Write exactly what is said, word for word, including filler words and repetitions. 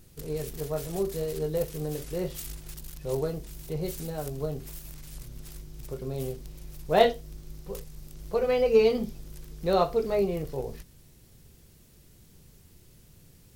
He had, they wanted him out, they, they left him in the place. So when they hit me and went, put him in. Well, put, put him in again. No, I put mine in first.